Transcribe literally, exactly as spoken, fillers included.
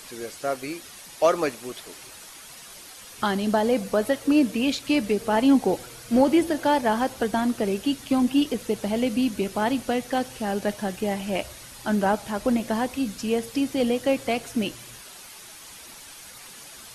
अर्थव्यवस्था भी और मजबूत होगी। आने वाले बजट में देश के व्यापारियों को मोदी सरकार राहत प्रदान करेगी, क्योंकि इससे पहले भी व्यापारी वर्ग का ख्याल रखा गया है। अनुराग ठाकुर ने कहा कि जीएसटी से लेकर टैक्स में